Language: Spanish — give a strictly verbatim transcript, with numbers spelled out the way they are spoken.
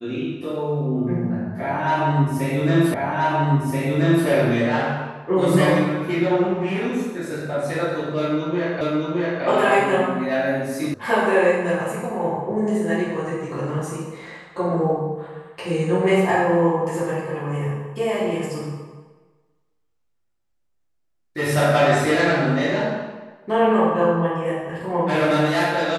un acá, un, sería una, enfer- un- sería una enfermedad. O Uy, sea, me no. imagino un virus que se esparciera por todo el mundo y, aca- todo el mundo y Otra acabara vez con la no. humanidad en sí. Otra vez no. Así como un escenario hipotético, ¿no? Así como que en un mes algo desaparezca en la humanidad. ¿Qué harías tú? Desapareciera la moneda, No, no, no, la humanidad. Es como la que humanidad, perdón.